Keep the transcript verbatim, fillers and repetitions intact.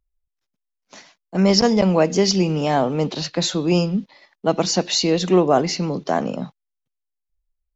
A més el llenguatge és lineal, mentre que sovint la percepció és global i simultània.